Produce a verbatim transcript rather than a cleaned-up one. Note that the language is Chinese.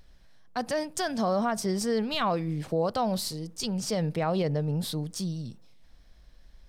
啊，但正头的话其实是庙宇活动时进献表演的民俗技艺。